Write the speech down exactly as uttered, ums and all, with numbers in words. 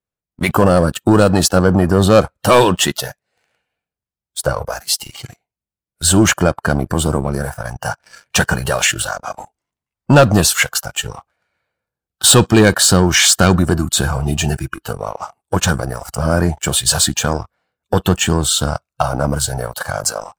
Vykonávať úradný stavebný dozor? To určite. Stavbári stíchli. S úšklapkami pozorovali referenta. Čakali ďalšiu zábavu. Na dnes však stačilo. Sopliak sa už stavby vedúceho nič nevypytoval. Očervenel v tvári, čo si zasičal, otočil sa a namrzene odchádzal.